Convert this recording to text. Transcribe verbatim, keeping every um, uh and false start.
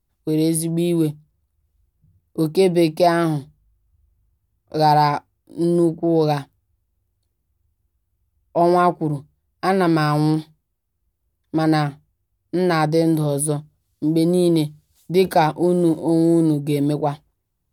were ezigbo iwe. Oke bekee ahụ ghara nnukwu ụgha. Ọnwa kwuru, ana m anwụ mana m na-adị ndụ ọzọ mgbe niile dịka unu onwe unu ga-emekwa.